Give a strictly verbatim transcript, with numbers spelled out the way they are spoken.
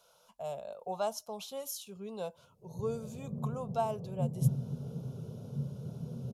Heu, on va se pencher sur une revue globale de la dés